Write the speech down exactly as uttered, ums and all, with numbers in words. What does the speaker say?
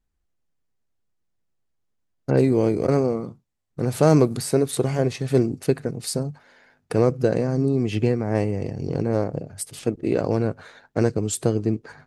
ايوه ايوه، انا انا فاهمك، بس انا بصراحه يعني شايف الفكره نفسها كمبدأ يعني مش جاي معايا. يعني انا هستفاد ايه؟ او انا انا كمستخدم